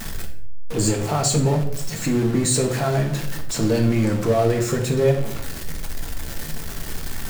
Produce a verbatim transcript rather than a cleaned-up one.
Is it possible, if you would be so kind, to lend me your brolly for today?